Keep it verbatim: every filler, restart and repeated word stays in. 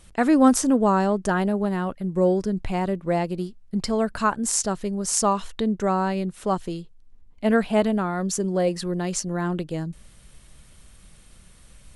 Every once in a while, Dinah went out and rolled and patted Raggedy until her cotton stuffing was soft and dry and fluffy, and her head and arms and legs were nice and round again.